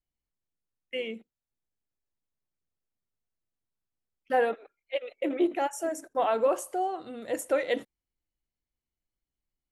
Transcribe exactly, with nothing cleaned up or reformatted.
Sí, claro. En, en mi caso es como agosto, mm, estoy en